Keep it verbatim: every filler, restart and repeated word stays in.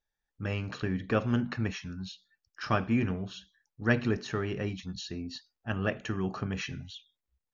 may include government commissions, tribunals, regulatory agencies, and electoral commissions.